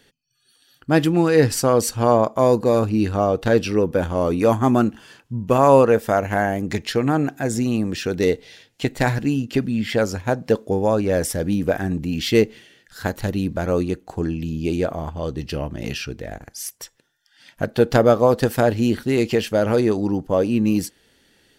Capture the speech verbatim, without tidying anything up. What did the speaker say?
مجموع احساسها، آگاهیها، تجربه ها یا همان بار فرهنگ چنان عظیم شده که تحریک بیش از حد قوای عصبی و اندیشه خطری برای کلیه آحاد جامعه شده است. حتی طبقات فرهیخته کشورهای اروپایی نیز